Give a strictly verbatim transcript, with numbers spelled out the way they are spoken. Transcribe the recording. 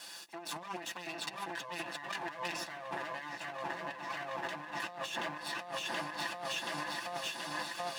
It was one which made his one which made his one which made his style, style, style, style, style,